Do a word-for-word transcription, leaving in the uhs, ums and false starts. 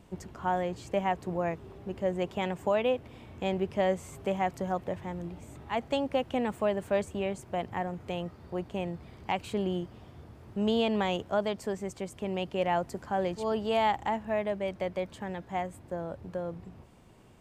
To college, they have to work because they can't afford it and because they have to help their families. I think I can afford the first years, but I don't think we can actually, me and my other two sisters can make it out to college. Well, yeah, I've heard of it that they're trying to pass the, the